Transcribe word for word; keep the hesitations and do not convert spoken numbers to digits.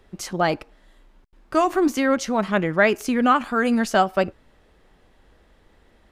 to like go from zero to one hundred, right? So you're not hurting yourself. Like